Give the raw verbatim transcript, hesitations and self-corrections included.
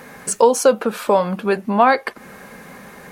He has also performed with Mark